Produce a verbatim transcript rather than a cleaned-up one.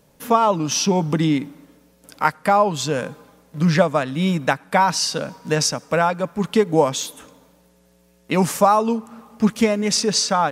Falo sobre a causa do javali, da caça dessa praga, porque gosto. Eu falo porque é necessário.